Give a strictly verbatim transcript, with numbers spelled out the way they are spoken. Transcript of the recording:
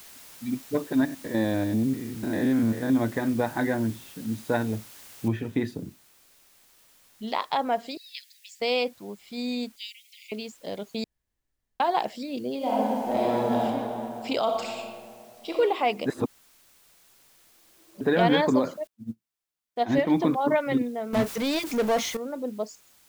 بالظبط هناك آه، يعني نقل نقل مكان ده حاجة مش مش سهلة ومش رخيصة. لا، ما في اتوبيسات وفي طيران داخلي س- رخيص. لا لا، في ليه؟ لا لا، في في قطر، في كل حاجة. لسه تقريبا يعني أنا بياخد وقت. سافرت يعني أنت سافرت ممكن تروح مرة من مدريد لبرشلونة بالباص.